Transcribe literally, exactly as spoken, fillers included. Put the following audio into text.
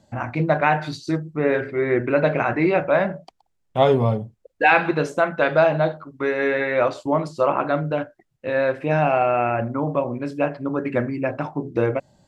يعني اكنك قاعد في الصيف في في بلادك العاديه، فاهم؟ ايوه ايوه. قاعد بتستمتع بقى هناك باسوان، الصراحه جامده. آه، فيها النوبه، والناس بتاعت النوبه دي جميله. تاخد